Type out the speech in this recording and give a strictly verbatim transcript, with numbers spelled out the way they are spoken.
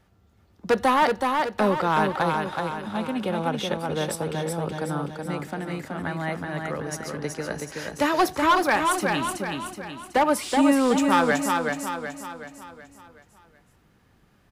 But that, but that, oh god, oh god, I, I, I, am I gonna get a lot of shit for this? Like, you're all gonna, gonna make fun of me, fun of my life, and I'm like, girl, this is ridiculous. That was progress to me. That was huge progress.